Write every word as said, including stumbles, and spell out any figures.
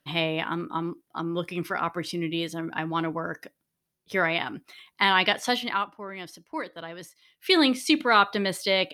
hey, I'm I'm I'm looking for opportunities. I'm, I want to work. Here I am. And I got such an outpouring of support that I was feeling super optimistic.